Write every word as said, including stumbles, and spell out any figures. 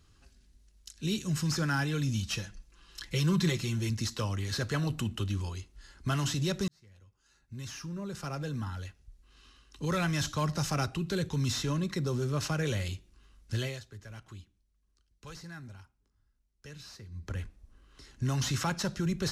Lì un funzionario gli dice: «È inutile che inventi storie, sappiamo tutto di voi, ma non si dia pensiero, nessuno le farà del male. Ora la mia scorta farà tutte le commissioni che doveva fare lei, e lei aspetterà qui. Poi se ne andrà, per sempre. Non si faccia più ripescare.